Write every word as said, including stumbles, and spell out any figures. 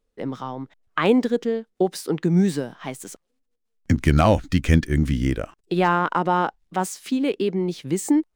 im Raum. Ein Drittel Obst und Gemüse, heißt es. Genau, die kennt irgendwie jeder. Ja, aber was viele eben nicht wissen,